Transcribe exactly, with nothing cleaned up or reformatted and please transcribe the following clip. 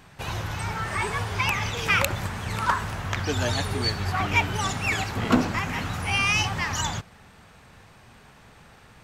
Because I have to wear this.